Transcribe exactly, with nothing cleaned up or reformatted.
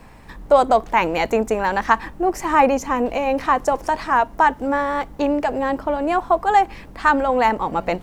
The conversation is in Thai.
ตัวตกแต่งเนี่ยจริงๆแล้วนะคะลูกชายดิฉันเองค่ะจบสถาปัตย์มาอินกับงานโคโลเนียลเขาก็เลยทำโรงแรมออกมาเป็น